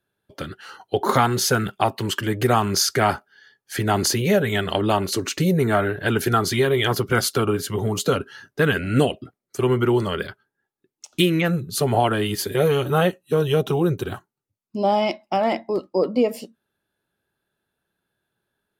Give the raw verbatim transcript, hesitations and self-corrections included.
Och chansen att de skulle granska finansieringen av landsortstidningar eller finansiering, alltså pressstöd och distributionsstöd, den är noll. För de är beroende av det. Ingen som har det i sig. Jag, jag, nej, jag, jag tror inte det. Nej, nej och, och det